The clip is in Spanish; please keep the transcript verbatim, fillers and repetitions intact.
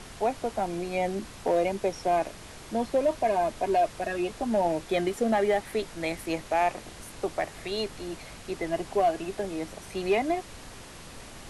dispuesto también poder empezar, no solo para, para, para vivir como quien dice una vida fitness y estar super fit y, y tener cuadritos y eso. Si vienes